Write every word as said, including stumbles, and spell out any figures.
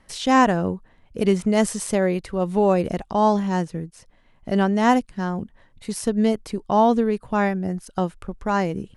shadow, it is necessary to avoid at all hazards, and on that account to submit to all the requirements of propriety.